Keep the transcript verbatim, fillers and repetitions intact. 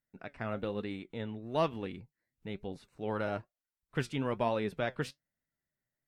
accountability in lovely Naples, Florida. Christine Robali is back. Christine,